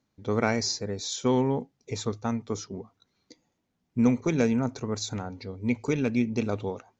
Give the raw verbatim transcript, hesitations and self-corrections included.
dovrà essere solo e soltanto sua, non quella di un altro personaggio, né quella di, dell'autore.